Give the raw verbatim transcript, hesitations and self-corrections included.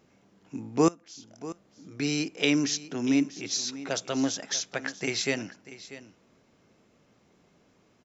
Burt's Bee aims to meet its customers' expectations.